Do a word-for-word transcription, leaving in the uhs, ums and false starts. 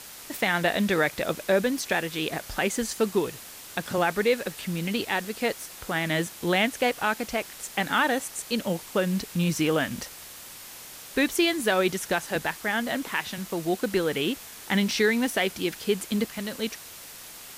the founder and director of urban strategy at Places for Good, a collaborative of community advocates, planners, landscape architects and artists in Auckland, New Zealand. Boopsie and Zoe discuss her background and passion for walkability and ensuring the safety of kids independently